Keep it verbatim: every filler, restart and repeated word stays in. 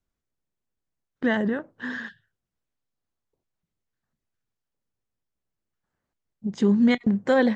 Claro. Chusmean todas las